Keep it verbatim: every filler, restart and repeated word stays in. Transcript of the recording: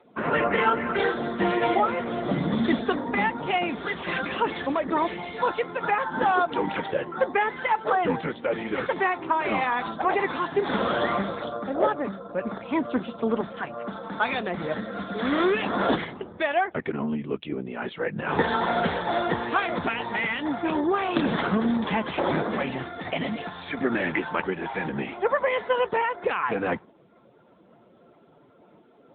It's the Batcave! Gosh, oh my God! Look, it's the bathtub! Don't touch that! The Bat Zeppelin! Don't touch that either! It's the Bat Kayak! Do I get a costume? I love it, but pants are just a little tight. I got an idea. It's better? I can only look you in the eyes right now. Hi, Batman! No way! Come catch your greatest enemy. Superman is my greatest enemy. Superman's not a bad guy! Then I